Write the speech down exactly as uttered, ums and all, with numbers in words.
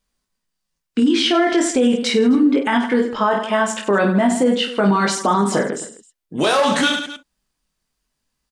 Be sure to stay tuned after the podcast for a message from our sponsors. Welcome.